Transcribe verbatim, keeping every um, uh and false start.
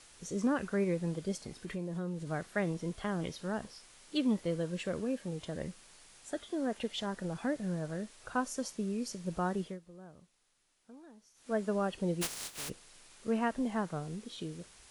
This is not greater than the distance between the homes of our friends in town is for us, even if they live a short way from each other. Such an electric shock in the heart, however, costs us the use of the body here below, unless, like the watchman of East Street, we happen to have on the shoe